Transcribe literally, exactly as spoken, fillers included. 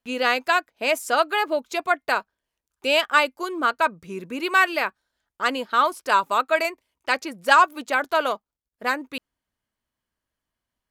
गिरायकांक हें सगळें भोगचें पडटा तें आयकून म्हाका भिरभिरी मारल्या आनी हांव स्टाफाकडेन ताची जाप विचारतलों. रांदपी